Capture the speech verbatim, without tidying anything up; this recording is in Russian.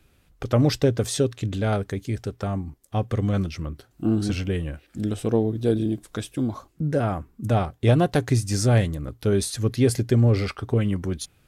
Потому что это все-таки для каких-то там upper management, угу. к сожалению. Для суровых дяденек в костюмах. Да, да. И она так и сдизайнена. То есть вот если ты можешь какой-нибудь